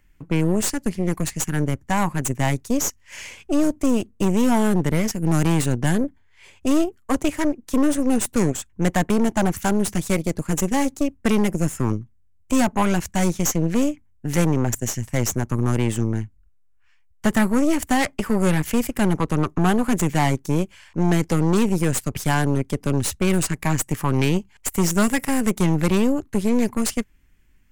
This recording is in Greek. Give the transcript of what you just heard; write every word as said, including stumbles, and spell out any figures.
Ποιούσα το χίλια εννιακόσια σαράντα επτά ο Χατζηδάκης, ή ότι οι δύο άντρες γνωρίζονταν, ή ότι είχαν κοινούς γνωστούς με τα ποίηματα να φτάνουν στα χέρια του Χατζηδάκη πριν εκδοθούν. Τι από όλα αυτά είχε συμβεί, δεν είμαστε σε θέση να το γνωρίζουμε. Τα τραγούδια αυτά ηχογραφήθηκαν από τον Μάνο Χατζηδάκη με τον ίδιο στο πιάνο και τον Σπύρο Σακά στη φωνή στις δώδεκα Δεκεμβρίου του χίλια εννιακόσια